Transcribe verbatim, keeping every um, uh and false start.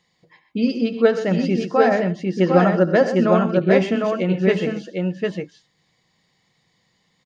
E equals mc squared is one of the best known equations in physics.